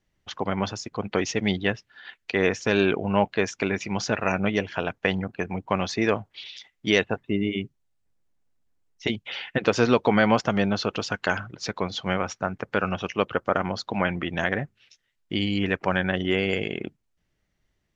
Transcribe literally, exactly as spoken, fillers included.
los comemos así con todo y semillas, que es el uno que es que le decimos serrano y el jalapeño, que es muy conocido. Y es así, sí. Entonces lo comemos también nosotros acá, se consume bastante, pero nosotros lo preparamos como en vinagre y le ponen allí